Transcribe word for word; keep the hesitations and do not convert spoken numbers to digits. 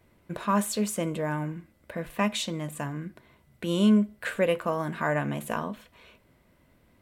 imposter syndrome, perfectionism, being critical and hard on myself,